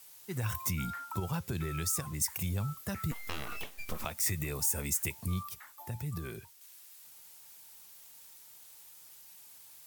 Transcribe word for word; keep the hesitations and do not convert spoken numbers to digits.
Et Darty. Pour appeler le service client, tapez un. Pour accéder au service technique, tapez deux.